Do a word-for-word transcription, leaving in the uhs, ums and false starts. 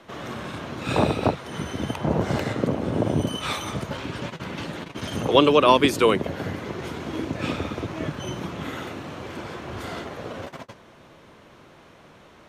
I wonder what Arby's doing.